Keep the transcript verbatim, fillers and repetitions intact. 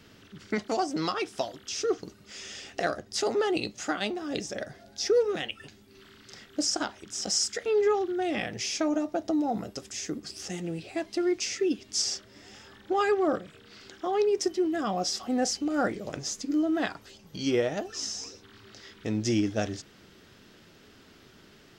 It wasn't my fault, truly. There are too many prying eyes there. Too many. Besides, a strange old man showed up at the moment of truth, and we had to retreat. Why worry? All I need to do now is find this Mario and steal the map. Yes? Indeed, that is...